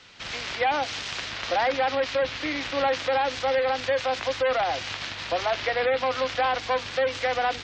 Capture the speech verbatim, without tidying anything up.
Justicia traiga a nuestro espíritu la esperanza de grandezas futuras por las que debemos luchar con fe inquebrantable.